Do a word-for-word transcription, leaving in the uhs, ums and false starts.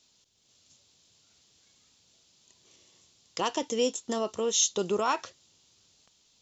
как ответить на вопрос что дурак